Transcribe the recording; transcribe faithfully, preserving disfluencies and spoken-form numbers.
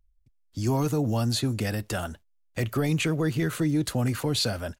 You're the ones who get it done. At Grainger, we're here for you twenty-four seven,